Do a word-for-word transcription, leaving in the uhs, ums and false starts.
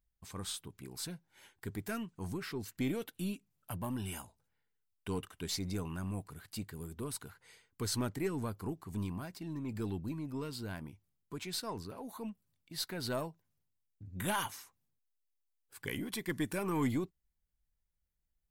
расступился, капитан вышел вперед и обомлел. Тот, кто сидел на мокрых тиковых досках, посмотрел вокруг внимательными голубыми глазами, почесал за ухом и сказал: «Гав!» В каюте капитана уют